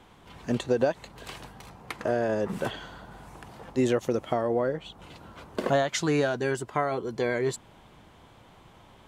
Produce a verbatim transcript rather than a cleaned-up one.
into the deck, and these are for the power wires. I actually, uh, there's a power outlet there. I just